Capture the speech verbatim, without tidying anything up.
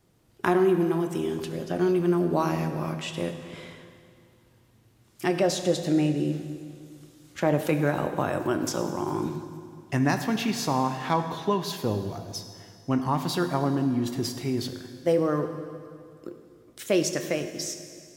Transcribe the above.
I don't even know what the answer is. I don't even know why I watched it. I guess just to maybe try to figure out why it went so wrong. And that's when she saw how close Phil was when Officer Ellerman used his taser. They were face to face.